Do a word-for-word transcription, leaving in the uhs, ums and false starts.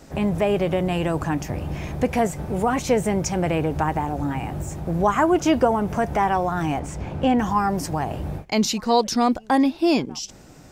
invaded a NATO country because Russia's intimidated by that alliance. Why would you go and put that alliance in harm's way? And she called Trump unhinged.